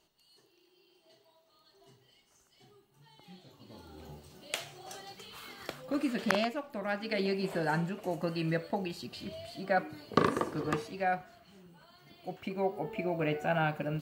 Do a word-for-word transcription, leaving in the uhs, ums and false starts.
거기서 계속 도라지가 여기서 안 죽고 거기 몇 포기씩 씨, 씨가 그거 씨가 꽃피고 꽃피고 그랬잖아. 그런